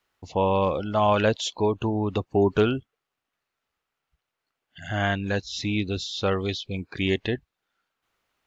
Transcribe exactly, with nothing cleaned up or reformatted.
For now, let's go to the portal and let's see the service being created.